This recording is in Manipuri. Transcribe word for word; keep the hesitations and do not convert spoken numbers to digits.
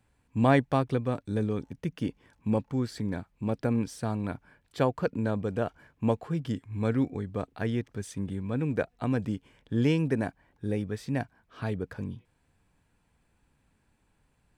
ꯃꯥꯏꯄꯥꯛꯂꯕ ꯂꯂꯣꯜ ꯏꯇꯤꯛꯀꯤ ꯃꯄꯨꯁꯤꯡꯅ ꯃꯇꯝ ꯁꯥꯡꯅ ꯆꯥꯎꯈꯠꯅꯕꯗ ꯃꯈꯣꯏꯒꯤ ꯃꯔꯨꯑꯣꯏꯕ ꯑꯌꯦꯠꯄꯁꯤꯡꯒꯤ ꯃꯅꯨꯡꯗ ꯑꯃꯗꯤ ꯂꯦꯡꯗꯅ ꯂꯩꯕꯁꯤꯅ ꯍꯥꯏꯕ ꯈꯪꯏ꯫